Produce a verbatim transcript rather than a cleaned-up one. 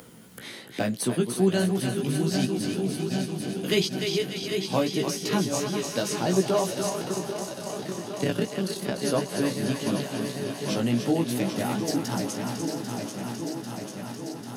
Beim Zurückrudern bringt die Musik. Richtig, heute ist Tanz, das halbe Dorf ist. Der Rhythmus verzockt wird in die Knochen. Schon im Boot fängt er an zu tanzen.